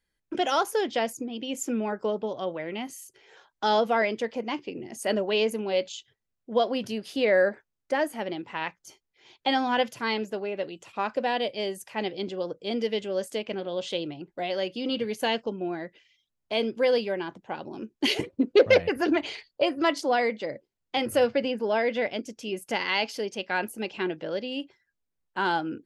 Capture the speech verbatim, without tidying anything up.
but also just maybe some more global awareness of our interconnectedness and the ways in which what we do here does have an impact. And a lot of times the way that we talk about it is kind of individualistic and a little shaming, right? Like, you need to recycle more. And really, you're not the problem. Right. it's, a, it's much larger. And so for these larger entities to actually take on some accountability, um,